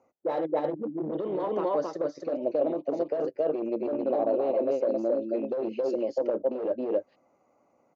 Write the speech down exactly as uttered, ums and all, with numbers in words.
يعني يعني بدون مقاطعة بس بس كده طالما أنت ذكرت اللي بيعمل العربية مثلًا ممكن ده يحس إن الفترة كبيرة.